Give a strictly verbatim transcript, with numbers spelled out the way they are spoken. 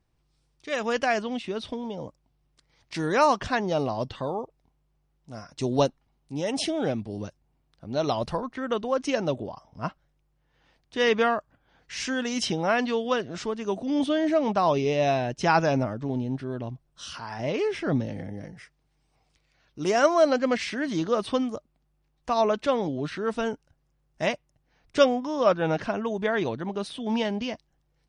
这回戴宗学聪明了，只要看见老头那就问，年轻人不问。咱们的老头知道多见得广啊。这边施礼请安就问说，这个公孙胜道爷家在哪儿住您知道吗？还是没人认识。连问了这么十几个村子，到了正午时分，哎，正饿着呢，看路边有这么个素面店，